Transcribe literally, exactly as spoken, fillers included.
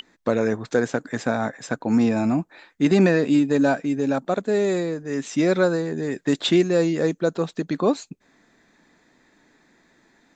para degustar esa, esa, esa comida, ¿no? Y dime, ¿y de la, y de la parte de, de sierra de, de- de Chile hay, hay platos típicos?